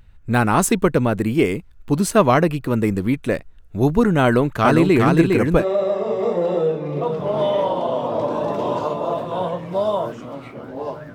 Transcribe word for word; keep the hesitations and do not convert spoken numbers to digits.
நான் ஆசைப்பட்ட மாதிரியே புதுசா வாடகைக்கு வந்த இந்த வீட்ல ஒவ்வொரு நாளும் காலையில எழுந்திருக்கிறப்ப